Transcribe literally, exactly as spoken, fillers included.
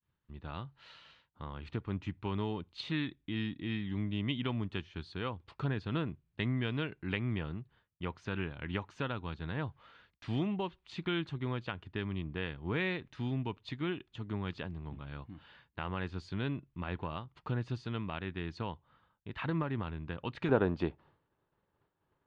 입니다. 어, 휴대폰 뒷번호 칠일일육 님이 이런 문자 주셨어요. 북한에서는 냉면을 냉면, 역사를 역사라고 하잖아요. 두음 법칙을 적용하지 않기 때문인데 왜 두음 법칙을 적용하지 않는 건가요? 남한에서 쓰는 말과 북한에서 쓰는 말에 대해서 다른 말이 많은데 어떻게 다른지